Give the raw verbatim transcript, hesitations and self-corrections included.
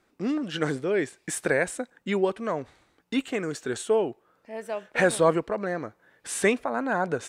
Um de nós dois estressa e o outro não. E quem não estressou, resolve o problema. Resolve o problema sem falar nada.